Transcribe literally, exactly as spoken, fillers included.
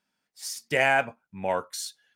stab marks